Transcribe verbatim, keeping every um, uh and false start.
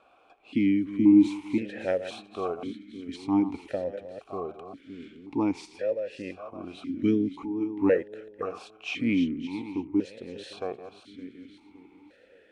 He whose feet have stood beside the fount of good, blessed he whose will could break earth's chains for wisdom's sake.